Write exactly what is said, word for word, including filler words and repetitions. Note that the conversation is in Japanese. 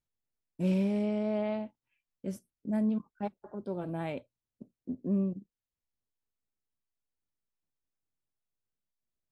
ええです。何にも変えたことがない。うん。